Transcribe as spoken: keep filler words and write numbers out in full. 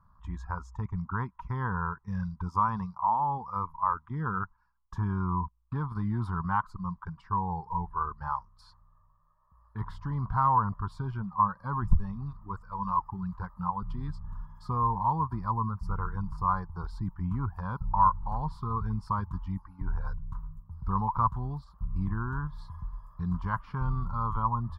has taken great care in designing all of our gear to give the user maximum control over mounts. Extreme power and precision are everything with L and L Cooling Technologies, so all of the elements that are inside the C P U head are also inside the G P U head. Thermocouples, heaters, injection of L N